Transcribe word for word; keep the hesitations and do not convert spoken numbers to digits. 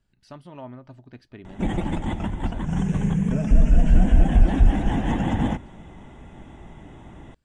Samsung la un moment dat a făcut experimente.